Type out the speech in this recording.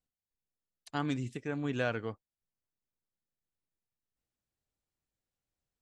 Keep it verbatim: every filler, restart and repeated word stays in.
Ah, me dijiste que era muy largo.